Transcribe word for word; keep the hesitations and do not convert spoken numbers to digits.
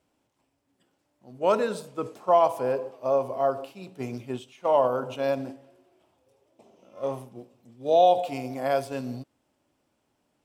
What is the profit of our keeping his charge and of walking as in